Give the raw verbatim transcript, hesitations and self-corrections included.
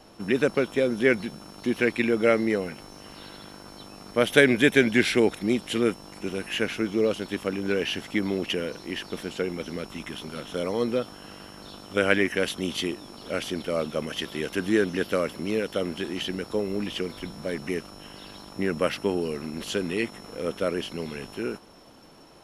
Bleta pas janë zerë dy tre kilogram mjallë. Pastaj më zetën dy shokët mi, cilët dhe të kësha shujtu rasën të i falindroj Shefki Muqa, ishë profesori matematikës nga Saranda, dhe Halil Krasniqi, arsimtar nga Maqeteja. Të dyjen bletarët mirë, ata ishte me kohë mulli që unë të bajt bletë mirë bashkohur në Senek, edhe të arrisë numër e tërë.